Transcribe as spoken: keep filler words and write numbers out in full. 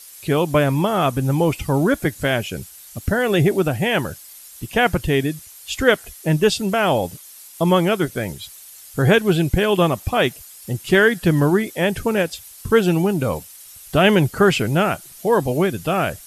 killed by a mob in the most horrific fashion, apparently hit with a hammer, decapitated, stripped, and disemboweled, among other things. Her head was impaled on a pike and carried to Marie Antoinette's prison window. Diamond curse or not, horrible way to die.